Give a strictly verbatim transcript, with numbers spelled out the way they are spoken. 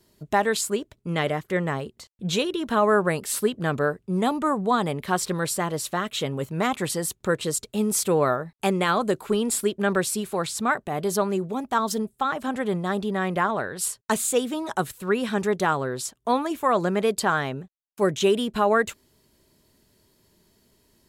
Better sleep night after night. J D Power ranks Sleep Number number one in customer satisfaction with mattresses purchased in-store. And now the Queen Sleep Number C four Smart Bed is only one thousand five hundred ninety-nine dollars. A saving of three hundred dollars, only for a limited time. For J D Power...